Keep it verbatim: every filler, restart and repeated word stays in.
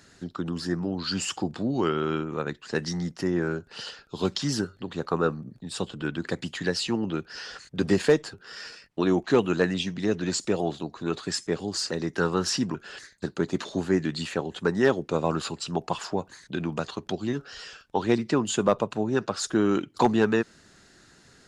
que nous aimons jusqu'au bout, heu, avec toute la dignité, heu, requise. Donc il y a quand même une sorte de de capitulation, de de défaite. On est au cœur de l'année jubilaire de l'espérance, donc notre espérance, elle est invincible. Elle peut être éprouvée de différentes manières. On peut avoir le sentiment parfois de nous battre pour rien. En réalité, on ne se bat pas pour rien parce que quand bien même